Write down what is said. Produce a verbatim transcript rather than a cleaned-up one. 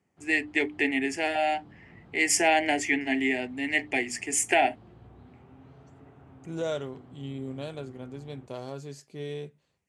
de, de obtener esa, esa nacionalidad en el país que está. Claro, y una de las grandes ventajas es que